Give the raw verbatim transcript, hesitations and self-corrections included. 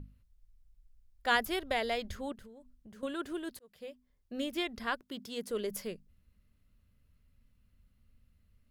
কাজের বেলায় ঢু ঢু ঢুলুঢুলু চোখে নিজের ঢাক পিটিয়ে চলেছে।